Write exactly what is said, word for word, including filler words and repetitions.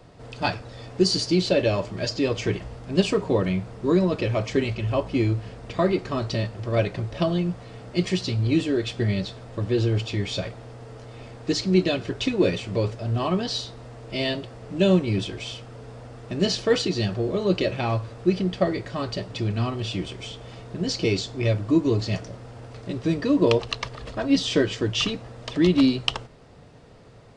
Hi, this is Steve Seidel from S D L Tridium. In this recording, we're going to look at how Tridium can help you target content and provide a compelling, interesting user experience for visitors to your site. This can be done for two ways, for both anonymous and known users. In this first example, we'll look at how we can target content to anonymous users. In this case, we have a Google example. And within Google, I'm used to search for cheap three D